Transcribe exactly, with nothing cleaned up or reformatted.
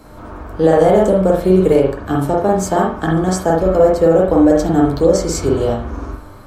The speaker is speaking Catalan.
L'Adela té un perfil grec, em fa pensar en una estàtua que vaig veure quan vaig anar amb tu a Sicília.